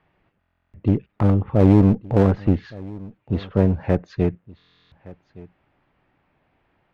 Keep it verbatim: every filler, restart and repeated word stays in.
The Al Fayoum oasis, his friend had said.